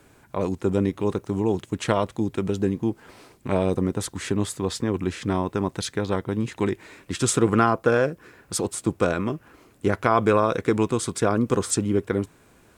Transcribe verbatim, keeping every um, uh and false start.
Ale u tebe, Niklo, tak to bylo od počátku, u tebe, Zdeňku, tam je ta zkušenost vlastně odlišná od té mateřské a základní školy. Když to srovnáte s odstupem, jaká byla, jaké bylo to sociální prostředí, ve kterém